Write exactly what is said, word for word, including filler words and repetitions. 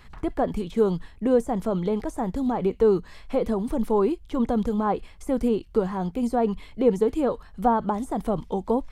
tiếp cận thị trường, đưa sản phẩm lên các sàn thương mại điện tử, hệ thống phân phối, trung tâm thương mại, siêu thị, cửa hàng kinh doanh, điểm giới thiệu và bán sản phẩm ô cốp.